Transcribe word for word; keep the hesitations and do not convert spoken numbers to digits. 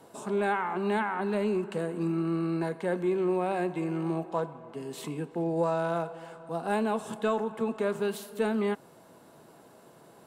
اخلع عليك إنك بالواد المقدس طوى وأنا اخترتك فاستمع